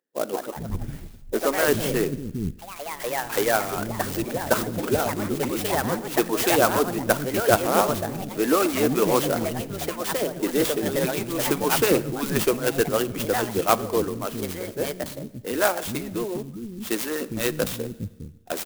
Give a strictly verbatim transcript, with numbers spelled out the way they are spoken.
זאת אומרת שהיה תחתולה, שמשה יעמוד בתחתית ההר ולא יהיה בראש ההר, כדי שהם יגידו שמשה הוא זה שאומר את הדברים, משתמש ברמקול או משהו כזה, אלא שידעו שזה מאת השם.